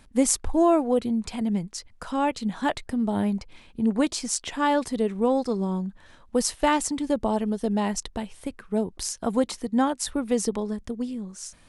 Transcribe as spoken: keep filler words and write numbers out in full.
This poor wooden tenement, cart and hut combined, in which his childhood had rolled along, was fastened to the bottom of the mast by thick ropes, of which the knots were visible at the wheels.